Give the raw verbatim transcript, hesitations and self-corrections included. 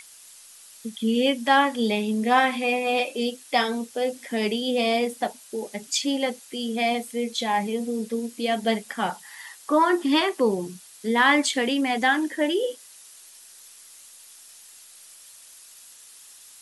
घेरदार लहंगा है, एक टांग पर खड़ी है, सबको अच्छी लगती है, फिर चाहे हो धूप या बरखा। कौन है वो? लाल छड़ी मैदान खड़ी।